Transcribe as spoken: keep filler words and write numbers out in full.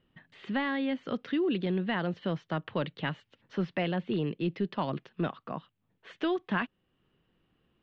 Sveriges och troligen världens första podcast som spelas in i totalt mörker. Stort tack!